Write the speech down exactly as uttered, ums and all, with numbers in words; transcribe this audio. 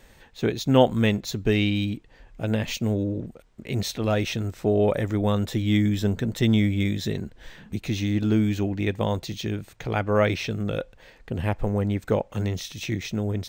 So it's not meant to be a national installation for everyone to use and continue using, because you lose all the advantage of collaboration that can happen when you've got an institutional